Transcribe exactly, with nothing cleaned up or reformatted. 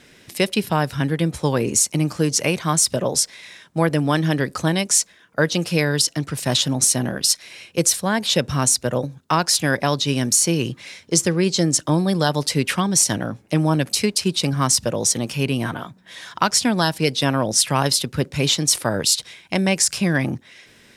fifty-five hundred employees and includes eight hospitals, more than one hundred clinics, urgent cares, and professional centers. Its flagship hospital, Ochsner L G M C, is the region's only Level two trauma center and one of two teaching hospitals in Acadiana. Ochsner Lafayette General strives to put patients first and makes caring